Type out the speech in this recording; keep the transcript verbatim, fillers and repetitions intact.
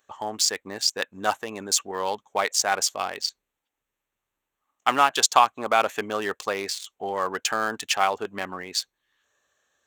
homesickness that nothing in this world quite satisfies. I'm not just talking about a familiar place or a return to childhood memories.